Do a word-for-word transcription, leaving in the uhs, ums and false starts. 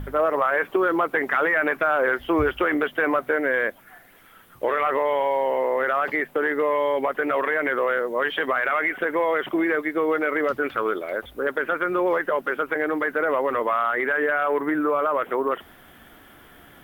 Eta berba, ez du ematen kalean eta ez du, ez du hainbeste ematen e, horrelako erabaki historiko baten aurrean edo e, oixe, ba, erabakitzeko eskubide eukiko duen herri baten zaudela, ez? Baina pensatzen dugu baita, o pensatzen genuen baita ere, ba, bueno, ba, iraia hurbildu ala, ba, seguru